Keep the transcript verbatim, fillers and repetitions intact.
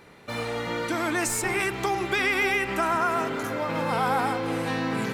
De laisser tomber ta croix.